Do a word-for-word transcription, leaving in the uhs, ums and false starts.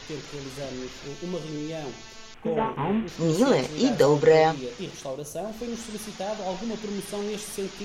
ter que realizarmos uma reunião com os Mile e Dobré. E restauração, foi-nos solicitado alguma promoção neste sentido.